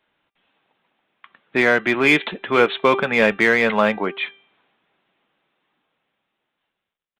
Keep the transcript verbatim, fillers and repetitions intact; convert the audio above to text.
They are believed to have spoken the Iberian language.